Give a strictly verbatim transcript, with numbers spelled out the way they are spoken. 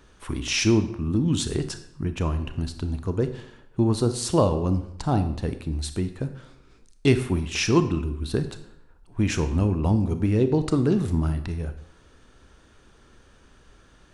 "If we should lose it," rejoined Mister Nickleby, who was a slow and time-taking speaker, "if we should lose it, we shall no longer be able to live, my dear."